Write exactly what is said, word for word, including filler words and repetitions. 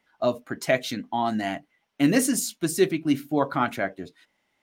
of protection on that. And this is specifically for contractors.